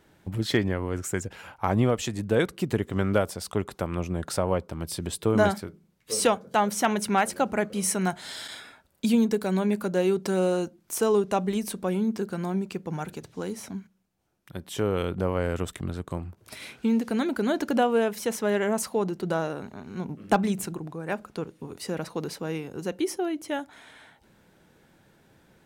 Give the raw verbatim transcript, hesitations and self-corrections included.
Обучение будет, кстати. А они вообще дают какие-то рекомендации, сколько там нужно иксовать там, от себестоимости? Да, все, там вся математика прописана. Юнит-экономика дают целую таблицу по юнит-экономике, по маркетплейсам. А что, давай русским языком? Юнит-экономика, ну, это когда вы все свои расходы туда, ну, таблица, грубо говоря, в которой вы все расходы свои записываете.